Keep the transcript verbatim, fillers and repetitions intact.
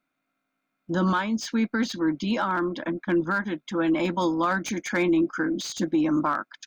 The minesweepers were de-armed and converted to enable larger training crews to be embarked.